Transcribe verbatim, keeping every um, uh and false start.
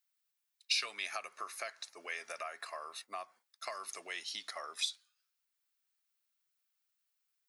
show me how to perfect the way that I carve, not carve the way he carves.